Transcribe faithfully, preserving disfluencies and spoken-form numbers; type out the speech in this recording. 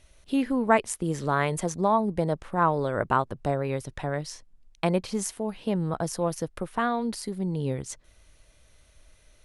He who writes these lines has long been a prowler about the barriers of Paris, and it is for him a source of profound souvenirs.